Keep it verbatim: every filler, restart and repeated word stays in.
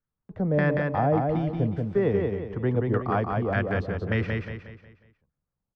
Command I P config to bring up your I P address information.